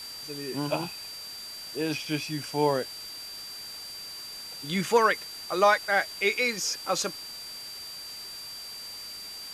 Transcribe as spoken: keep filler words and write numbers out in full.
It, mm-hmm. uh, it's just euphoric. Euphoric. I like that. It is. I suppose.